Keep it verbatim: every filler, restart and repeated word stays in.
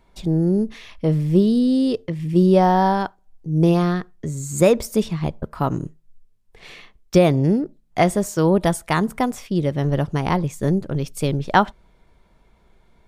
wie wir mehr Selbstsicherheit bekommen. Denn es ist so, dass ganz, ganz viele, wenn wir doch mal ehrlich sind, und ich zähle mich auch